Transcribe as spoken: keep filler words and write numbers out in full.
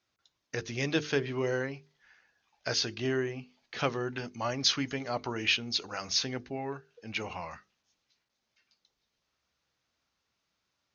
At the end of February, Asagiri covered minesweeping operations around Singapore and Johor.